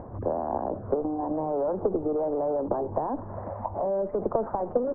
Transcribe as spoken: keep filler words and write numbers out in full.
την νέα γιορτή, την κυρία Λέια Μπαλτά, σχετικό φάκελο